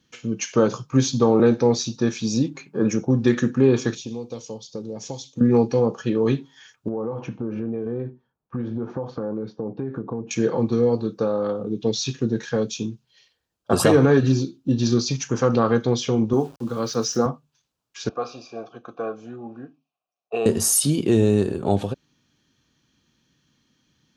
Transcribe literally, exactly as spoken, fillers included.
tu peux être plus dans l'intensité physique et du coup décupler effectivement ta force. Tu as de la force plus longtemps a priori, ou alors tu peux générer plus de force à un instant T que quand tu es en dehors de ta, de ton cycle de créatine. C'est Après, il y en ça. a, ils disent, ils disent aussi que tu peux faire de la rétention d'eau grâce à cela. Je sais pas si c'est un truc que tu as vu ou lu. Et si, euh, en vrai,